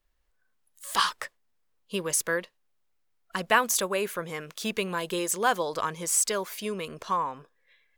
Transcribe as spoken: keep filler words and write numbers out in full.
"Fuck," he whispered. I bounced away from him, keeping my gaze leveled on his still fuming palm.